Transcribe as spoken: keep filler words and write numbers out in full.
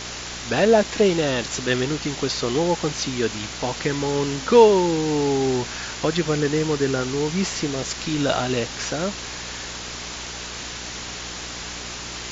Bella trainers, benvenuti in questo nuovo consiglio di Pokémon Go! Oggi parleremo della nuovissima skill Alexa